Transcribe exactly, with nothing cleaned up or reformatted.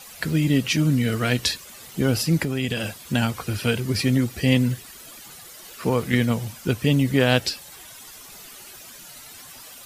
Galita Junior, right? You're a Think-A-Lita now, Clifford, with your new pin. For, you know, the pin you get.